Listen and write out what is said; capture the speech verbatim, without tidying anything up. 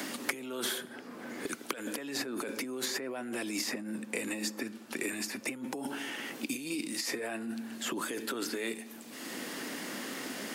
que los planteles educativos se vandalicen en este, en este tiempo y sean sujetos de